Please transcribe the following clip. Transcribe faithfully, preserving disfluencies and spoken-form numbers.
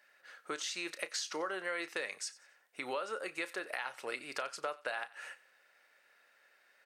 who achieved extraordinary things. He was a gifted athlete. He talks about that.